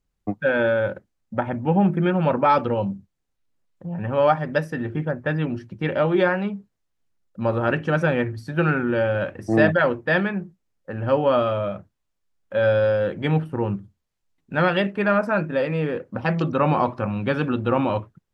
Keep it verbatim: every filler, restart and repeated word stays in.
آه، بحبهم، في منهم أربعة دراما. يعني هو واحد بس اللي فيه فانتازي ومش كتير قوي يعني. ما ظهرتش مثلا غير في السيزون ال- مم. السابع والثامن، اللي هو جيم اوف ثرونز. انما غير كده مثلا تلاقيني بحب الدراما اكتر، منجذب للدراما اكتر.